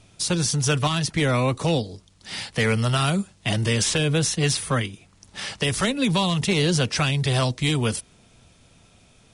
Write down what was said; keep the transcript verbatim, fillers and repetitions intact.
Citizens Advice Bureau a call. They're in the know and their service is free. Their friendly volunteers are trained to help you with